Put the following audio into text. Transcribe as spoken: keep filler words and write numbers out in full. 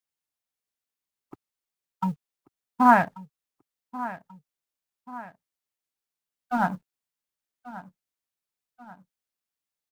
あ、はい。あ、はい。あ、はい。はい。はい。はい。